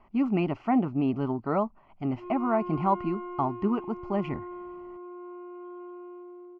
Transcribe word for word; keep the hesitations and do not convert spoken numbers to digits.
You've made a friend of me, little girl, and if ever I can help you, I'll do it with pleasure.